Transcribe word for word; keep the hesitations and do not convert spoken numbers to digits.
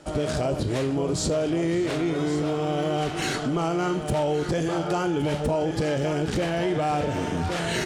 ختم المرسلین منم فاتح قلب فاتح خیبر